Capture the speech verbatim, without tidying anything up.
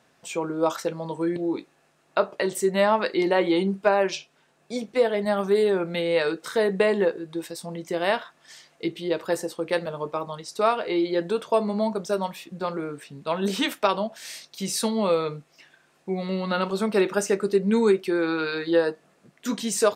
sur le harcèlement de rue, où, hop, elle s'énerve, et là il y a une page hyper énervée, mais très belle de façon littéraire, et puis après ça se recalme, elle repart dans l'histoire, et il y a deux trois moments comme ça dans le, dans le film, dans le livre, pardon, qui sont... Euh, où on a l'impression qu'elle est presque à côté de nous, et qu'il y a tout qui sort